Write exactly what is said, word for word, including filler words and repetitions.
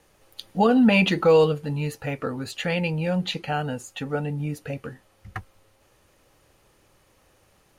One major goal of the newspaper was training young Chicanas to run a newspaper.